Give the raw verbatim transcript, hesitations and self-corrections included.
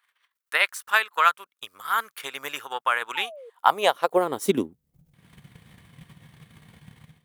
Tax file কৰাটোত ইমান খেলিমেলি হ'ব পাৰে বুলি আমি আশা কৰা নাছিলোঁ।